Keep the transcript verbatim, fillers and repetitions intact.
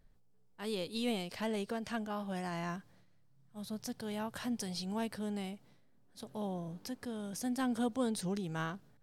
啊也医院也开了一罐烫膏回来啊，然后说这个要看整形外科呢，他说哦这个肾脏科不能处理吗？